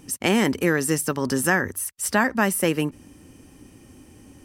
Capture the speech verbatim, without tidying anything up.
and irresistible desserts. Start by saving